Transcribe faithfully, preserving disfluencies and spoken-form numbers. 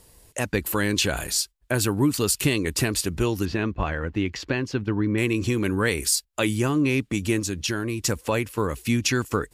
Epic franchise. As a ruthless king attempts to build his empire at the expense of the remaining human race, a young ape begins a journey to fight for a future for